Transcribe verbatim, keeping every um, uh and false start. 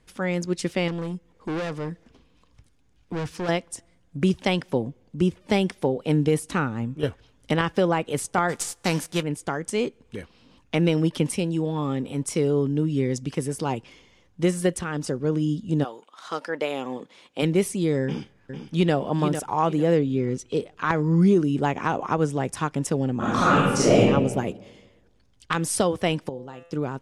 friends, with your family, whoever. Reflect. Be thankful. Be thankful in this time. Yeah. And I feel like it starts, Thanksgiving starts it. Yeah. And then we continue on until New Year's, because it's like, this is the time to really, you know, hunker down. And this year, you know, amongst you know, all the know. other years, it, I really, like, I, I was like talking to one of my clients today, and I was like, I'm so thankful, like, throughout